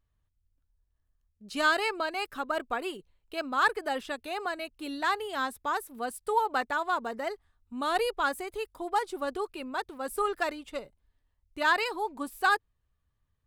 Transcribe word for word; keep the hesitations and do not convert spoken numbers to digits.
જ્યારે મને ખબર પડી કે માર્ગદર્શકે મને કિલ્લાની આસપાસ વસ્તુઓ બતાવવા બદલ મારી પાસેથી ખૂબ જ વધુ કિંમત વસૂલ કરી છે, ત્યારે હું ગુસ્સા